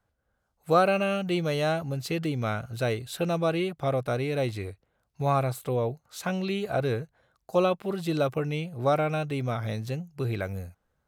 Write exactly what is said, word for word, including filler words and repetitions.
वाराना दैमाया मोनसे दैमा जाय सोनाबारि भारतारि रायजो महाराष्ट्रआव सांली आरो कोल्हापुर जिल्लाफोरनि वाराना दैमा हायेनजों बोहैलाङो।